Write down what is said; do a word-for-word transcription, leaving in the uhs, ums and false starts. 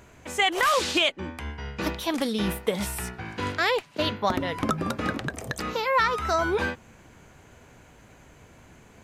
Said no kitten. I can't believe this. I hate water. Here I come.